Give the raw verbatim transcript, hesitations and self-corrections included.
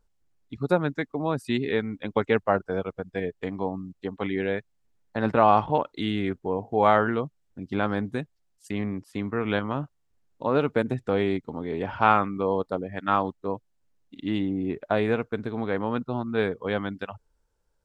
Y justamente como decís, en, en cualquier parte, de repente tengo un tiempo libre en el trabajo y puedo jugarlo tranquilamente, sin, sin problema. O de repente estoy como que viajando, tal vez en auto, y ahí de repente como que hay momentos donde obviamente no